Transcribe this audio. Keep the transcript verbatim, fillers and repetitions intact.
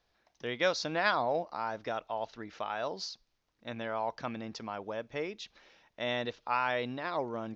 There you go. So now I've got all three files, and they're all coming into my web page. And if I now run